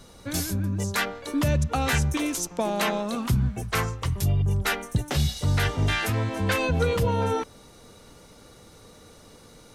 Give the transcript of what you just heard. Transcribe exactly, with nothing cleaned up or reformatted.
Let us be sparks. Everyone.